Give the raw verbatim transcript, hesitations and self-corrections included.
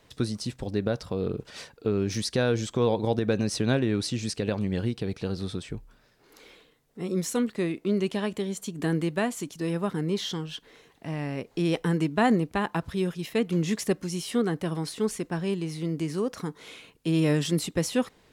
dispositifs pour débattre euh, euh, jusqu'à, jusqu'au grand débat national et aussi jusqu'à l'ère numérique avec les réseaux sociaux. Il me semble qu'une des caractéristiques d'un débat, c'est qu'il doit y avoir un échange. Euh, et un débat n'est pas a priori fait d'une juxtaposition d'interventions séparées les unes des autres. Et euh, je ne suis pas sûre